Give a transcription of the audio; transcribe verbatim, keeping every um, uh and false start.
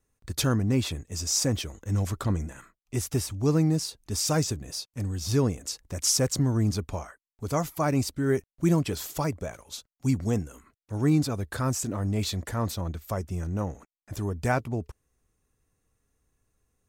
Determination is essential in overcoming them. It's this willingness, decisiveness, and resilience that sets Marines apart. With our fighting spirit, we don't just fight battles, we win them. Marines are the constant our nation counts on to fight the unknown. And through adaptable